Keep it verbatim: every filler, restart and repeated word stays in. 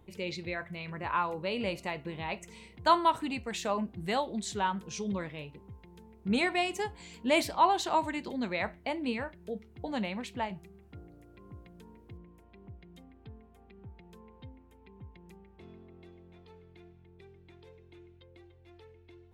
Heeft deze werknemer de A O W-leeftijd bereikt, dan mag u die persoon wel ontslaan zonder reden. Meer weten? Lees alles over dit onderwerp en meer op Ondernemersplein.